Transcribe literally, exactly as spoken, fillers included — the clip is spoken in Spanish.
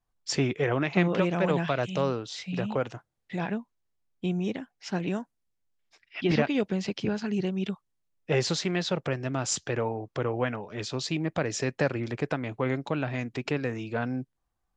Sí, era un Todo ejemplo, era pero buena para gente, todos, de sí, acuerdo. claro. Y mira, salió. Y eso Mira, que yo pensé que iba a salir Emiro. eso sí me sorprende más, pero, pero bueno, eso sí me parece terrible que también jueguen con la gente y que le digan.